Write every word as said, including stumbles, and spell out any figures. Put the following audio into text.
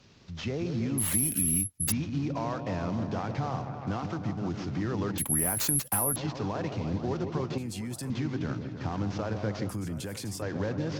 J U V E D E R M dot com. Not for people with severe allergic reactions, allergies to lidocaine, or the proteins used in Juvederm. Common side effects include injection site redness,